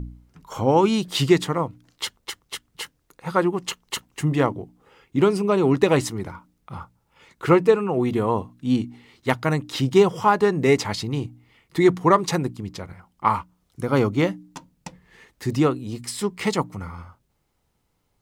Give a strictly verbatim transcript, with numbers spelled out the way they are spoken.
거의 기계처럼 축축축축 해가지고 축축 준비하고 이런 순간이 올 때가 있습니다. 아, 그럴 때는 오히려 이 약간은 기계화된 내 자신이 되게 보람찬 느낌 있잖아요. 아, 내가 여기에 드디어 익숙해졌구나.